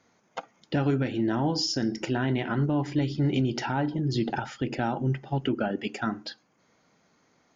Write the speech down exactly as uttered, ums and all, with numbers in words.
Darüber hinaus sind kleine Anbauflächen in Italien, Südafrika und Portugal bekannt.